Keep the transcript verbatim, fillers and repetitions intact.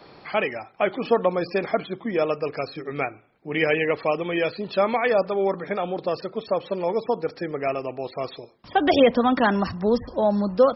xariga ay ku soo dhameysteen xabsi ku yaala dalkaasi Cumaan wariyahayaga Faadimo Yaasiin Jaamac ayaa daba warbixin amuurtaasi ku saabsan looga soo dirtay magaalada Boosaaso saddex iyo toban kan maxbuus oo muddo